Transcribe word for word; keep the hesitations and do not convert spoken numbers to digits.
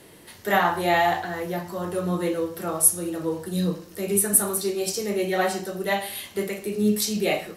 právě jako domovinu pro svoji novou knihu. Tehdy jsem samozřejmě ještě nevěděla, že to bude detektivní příběh.